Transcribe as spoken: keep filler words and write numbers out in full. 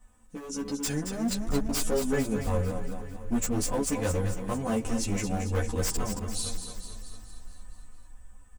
It was a determined, purposeful ring about it, which was altogether unlike his usual reckless tones.